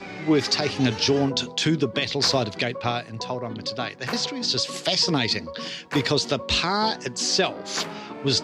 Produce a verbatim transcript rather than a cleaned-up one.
Worth taking a jaunt to the battle site of Gate Pa in Tauranga today. The history is just fascinating because the pa itself was